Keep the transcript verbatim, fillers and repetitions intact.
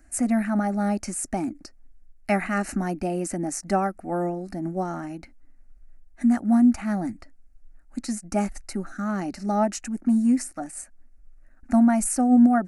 Consider how my light is spent, ere half my days in this dark world and wide, and that one talent, which is death to hide, lodged with me useless, though my soul more